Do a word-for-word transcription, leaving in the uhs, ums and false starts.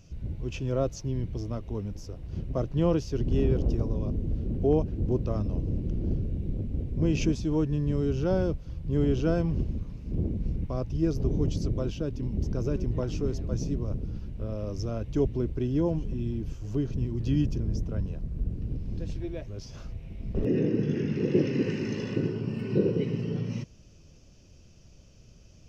Очень рад с ними познакомиться. Партнеры Сергея Вертелова по бутану. Мы еще сегодня не уезжаем, не уезжаем по отъезду. Хочется большать им, сказать им большое спасибо э, за теплый прием и в их удивительной стране. Спасибо.